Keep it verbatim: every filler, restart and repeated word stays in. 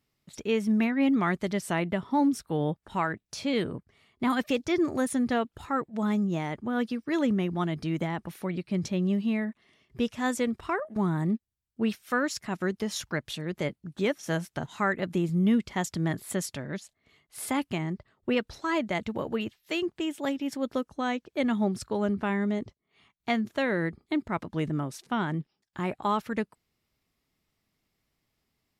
is Mary and Martha Decide to Homeschool Part two. Now, if you didn't listen to Part one yet, well, you really may want to do that before you continue here, because in Part one, we first covered the scripture that gives us the heart of these New Testament sisters. Second, we applied that to what we think these ladies would look like in a homeschool environment. And third, and probably the most fun, I offered a